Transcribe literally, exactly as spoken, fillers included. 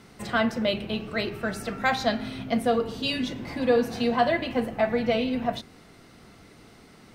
Time to make a great first impression. And so huge kudos to you, Heather, because every day you have